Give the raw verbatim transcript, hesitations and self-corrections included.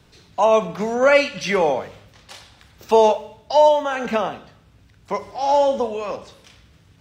of great joy for all mankind, for all the world.